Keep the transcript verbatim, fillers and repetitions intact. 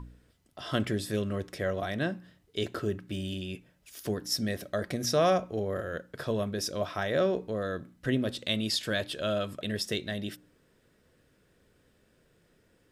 Huntersville, North Carolina. It could be Fort Smith, Arkansas, or Columbus, Ohio, or pretty much any stretch of Interstate ninety.